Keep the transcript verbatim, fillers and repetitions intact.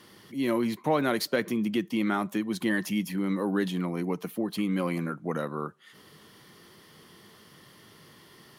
you know, he's probably not expecting to get the amount that was guaranteed to him originally, what the fourteen million or whatever.